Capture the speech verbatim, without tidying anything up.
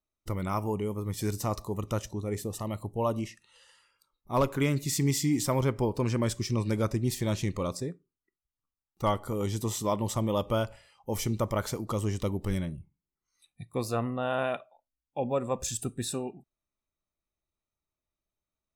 tam je návod, jo, vezmeš si zrcátko, vrtačku, tady si to sám jako poladíš. Ale klienti si myslí samozřejmě po tom, že mají zkušenost negativní s finančními poradci, tak že to zvládnou sami lépe, ovšem ta praxe ukazuje, že tak úplně není. Jako za mne oba dva přístupy jsou